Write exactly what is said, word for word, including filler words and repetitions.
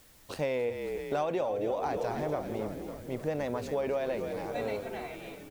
โอเคแล้วเดี๋ยวอาจจะให้แบบมีมีเพื่อนในมาช่วยด้วยอะไรอย่างเงี้ย